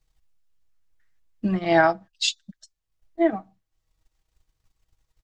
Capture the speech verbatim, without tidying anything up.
Naja, ja.